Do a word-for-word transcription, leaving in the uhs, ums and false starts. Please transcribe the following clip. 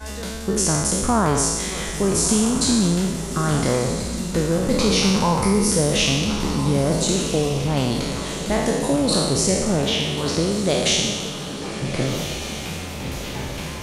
With some surprise, for it seemed to me I did, the repetition of the assertion, heretofore made, that the cause of the separation was the election. Okay.